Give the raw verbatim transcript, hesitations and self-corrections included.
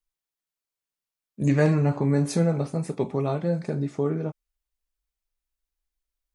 Divenne una convenzione abbastanza popolare anche al di fuori della